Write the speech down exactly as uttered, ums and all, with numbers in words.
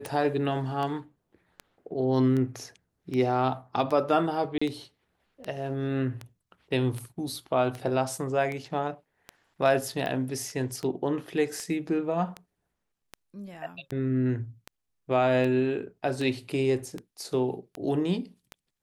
teilgenommen haben. Und ja, aber dann habe ich ähm, den Fußball verlassen, sage ich mal, weil es mir ein bisschen zu unflexibel war. Ja. Ähm, Weil, also ich gehe jetzt zur Uni